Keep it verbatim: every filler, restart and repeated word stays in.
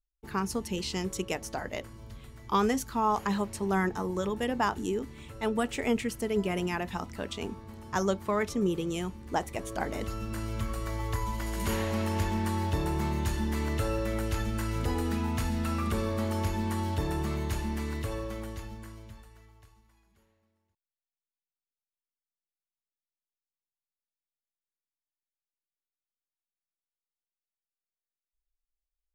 consultation to get started. On this call, I hope to learn a little bit about you and what you're interested in getting out of health coaching. I look forward to meeting you. Let's get started.